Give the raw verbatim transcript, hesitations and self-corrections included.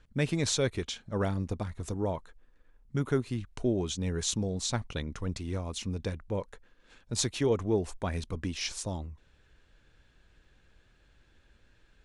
Making a circuit around the back of the rock, Mukoki paused near a small sapling twenty yards from the dead buck and secured Wolf by his babiche thong.